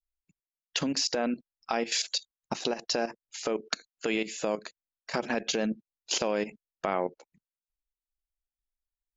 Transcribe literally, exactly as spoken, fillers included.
Twngsten, Aifft, Athlete, Ffowc, Ddwyieithog, Carnhedryn, Lloi, Bawb.